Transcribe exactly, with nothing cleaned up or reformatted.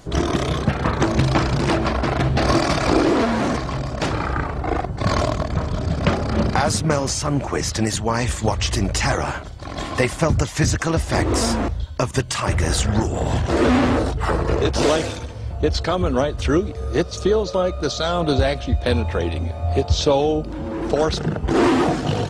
As Mel Sundquist and his wife watched in terror, they felt the physical effects of the tiger's roar. It's like it's coming right through you. It feels like the sound is actually penetrating you. It's so forceful.